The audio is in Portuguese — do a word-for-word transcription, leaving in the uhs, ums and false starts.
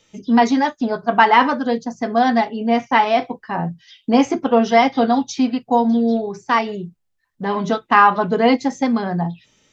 Imagina assim, eu trabalhava durante a semana e nessa época, nesse projeto, eu não tive como sair da onde eu estava durante a semana.